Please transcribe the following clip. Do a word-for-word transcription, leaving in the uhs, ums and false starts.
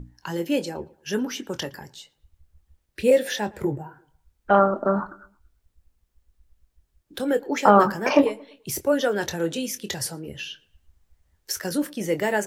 ale wiedział, że musi poczekać. Pierwsza próba. Tomek usiadł na kanapie i spojrzał na czarodziejski czasomierz. Wskazówki zegara